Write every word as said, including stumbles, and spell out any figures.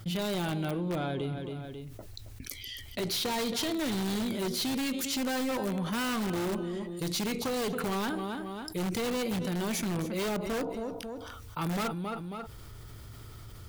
ya Narubaare. Ekishaayi ky'enyonyi ekiri kukirayo obuhango ekiri kwetwa Entebbe International Airport ama